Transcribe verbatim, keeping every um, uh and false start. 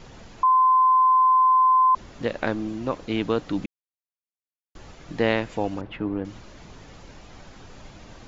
that I'm not able to be there for my children.